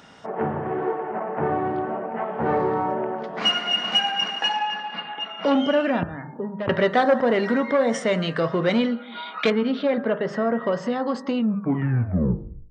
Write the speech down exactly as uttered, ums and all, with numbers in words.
Un programa interpretado por el grupo escénico juvenil que dirige el profesor José Agustín Pulido.